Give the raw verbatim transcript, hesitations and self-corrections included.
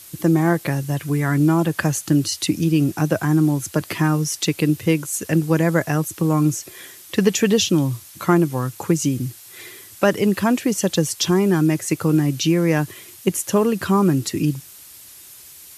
with America that we are not accustomed to eating other animals but cows, chicken, pigs, and whatever else belongs to the traditional carnivore cuisine. But in countries such as China, Mexico, Nigeria, it's totally common to eat